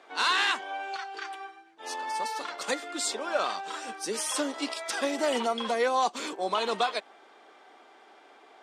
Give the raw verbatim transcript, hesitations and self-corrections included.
ああさっさと回復しろよ。絶賛息絶え絶えなんだよお前のバカ。